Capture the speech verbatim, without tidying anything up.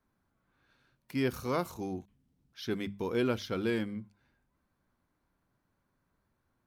כי הכרח הוא שמפועל השלם